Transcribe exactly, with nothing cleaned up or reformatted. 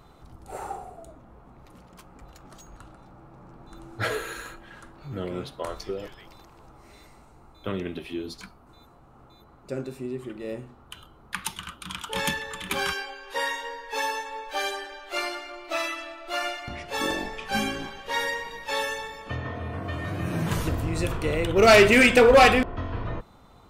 No okay. response to that. Don't even defuse. Don't defuse if you're gay. Defuse if gay? What do I do, Ethan? What do I do?